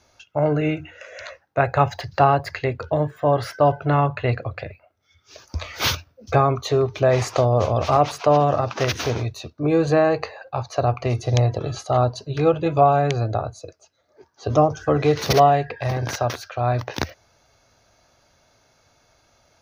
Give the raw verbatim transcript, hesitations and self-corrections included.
only. Back after that, click on for stop now, click OK. Come to Play Store or App Store, update your YouTube Music. After updating it, restart your device, and that's it. So don't forget to like and subscribe.